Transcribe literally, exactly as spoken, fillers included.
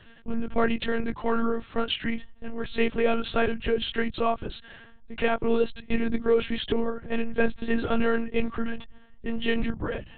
When the party turned the corner of Front Street and were safely out of sight of Judge Straight's office, the capitalist entered the grocery store and invested his unearned increment in gingerbread.